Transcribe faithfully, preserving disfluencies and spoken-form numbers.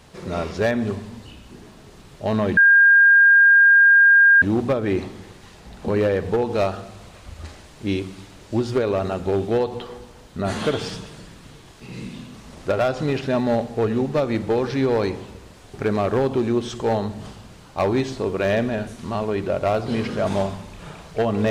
na zemlju, onoj ljubavi koja je Boga i uzvela na Golgotu, na krst, da razmišljamo o ljubavi Božjoj prema rodu ljudskom, a u isto vrijeme malo i da razmišljamo o